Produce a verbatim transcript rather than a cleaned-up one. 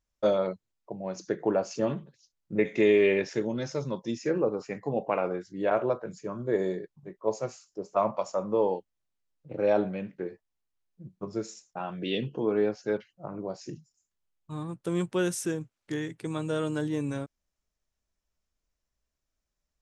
uh, como especulación de que según esas noticias las hacían como para desviar la atención de, de cosas que estaban pasando realmente. Entonces también podría ser algo así. Ah, también puede ser que, que mandaron a alguien a